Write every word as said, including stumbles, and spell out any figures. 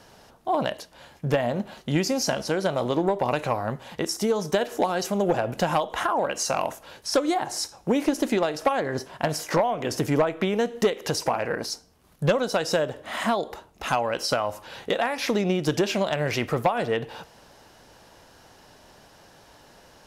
on it. Then, using sensors and a little robotic arm, it steals dead flies from the web to help power itself. So yes, weakest if you like spiders, and strongest if you like being a dick to spiders. Notice I said help power itself. It actually needs additional energy provided